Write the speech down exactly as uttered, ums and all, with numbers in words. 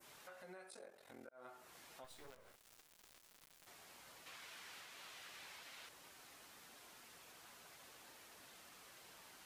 and that's it. And uh, I'll see you later.